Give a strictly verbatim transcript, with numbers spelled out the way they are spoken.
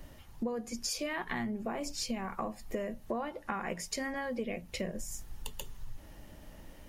Both the chair and vice chair of the board are external directors.